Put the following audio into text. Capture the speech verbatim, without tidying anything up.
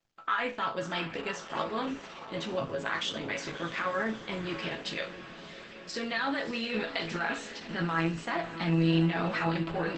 I thought was my biggest problem into what was actually my superpower, and you can too. So now that we've addressed the mindset and we know how important